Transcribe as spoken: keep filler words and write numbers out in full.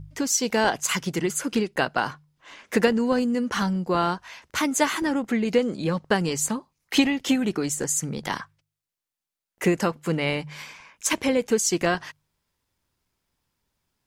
토씨가 자기들을 속일까봐 그가 누워있는 방과 판자 하나로 분리된 옆방에서 귀를 기울이고 있었습니다. 그 덕분에 차펠레토 씨가